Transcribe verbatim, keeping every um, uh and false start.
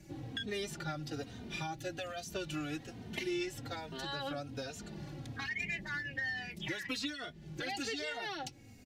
Please come to the Hot at the Resto Druid. Please come Hello? to the front desk. Hot is on the chat. There's Bashir! There's, There's Bashir! Bashir.